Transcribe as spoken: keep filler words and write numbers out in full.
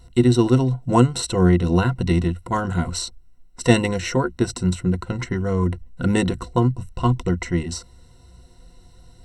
It is a little one-story dilapidated farmhouse, standing a short distance from the country road amid a clump of poplar trees.